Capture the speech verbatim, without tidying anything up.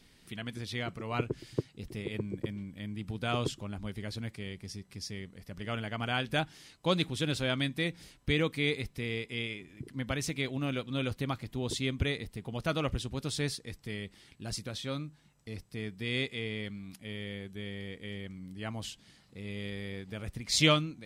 finalmente se llega a aprobar este, en, en, en diputados con las modificaciones que, que se, que se este, aplicaron en la Cámara Alta, con discusiones obviamente, pero que este, eh, me parece que uno de, lo, uno de los temas que estuvo siempre, este, como está todos los presupuestos, es este, la situación este, de, eh, eh, de eh, digamos, eh, de restricción